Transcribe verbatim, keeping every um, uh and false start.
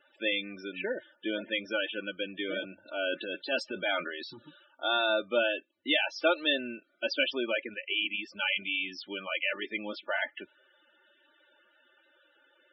things and sure. doing things that I shouldn't have been doing uh, to test the boundaries. uh, but yeah, stuntmen, especially like in the eighties, nineties, when like everything was practical.